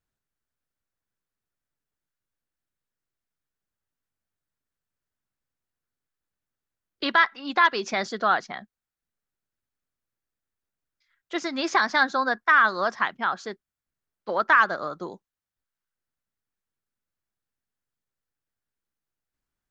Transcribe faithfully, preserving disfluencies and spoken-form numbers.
一般一大笔钱是多少钱？就是你想象中的大额彩票是多大的额度？